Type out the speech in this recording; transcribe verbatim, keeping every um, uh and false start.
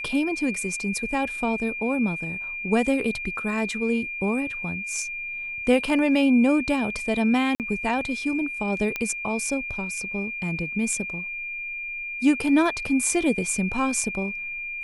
came into existence without father or mother, whether it be gradually or at once, there can remain no doubt that a man without a human father is also possible and admissible. You cannot consider this impossible,